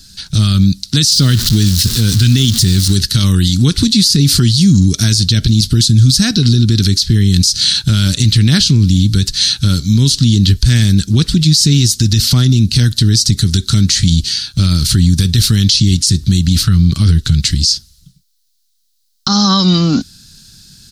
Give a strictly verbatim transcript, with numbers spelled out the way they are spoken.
Um, let's start with uh, the native, with Kaori. What would you say for you as a Japanese person who's had a little bit of experience uh, internationally, but uh, mostly in Japan? What would you say is the defining characteristic of the country uh, for you that differentiates it maybe from other countries? Um,